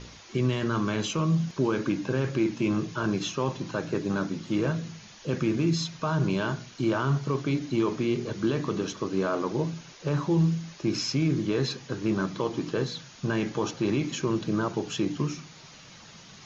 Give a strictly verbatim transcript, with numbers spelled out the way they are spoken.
Είναι ένα μέσον που επιτρέπει την ανισότητα και την αδικία, επειδή σπάνια οι άνθρωποι οι οποίοι εμπλέκονται στο διάλογο έχουν τις ίδιες δυνατότητες να υποστηρίξουν την άποψή τους